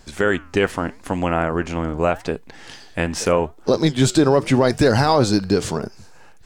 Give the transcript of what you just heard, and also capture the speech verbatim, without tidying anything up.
is very different from when I originally left it. And so let me just interrupt you right there. How is it different?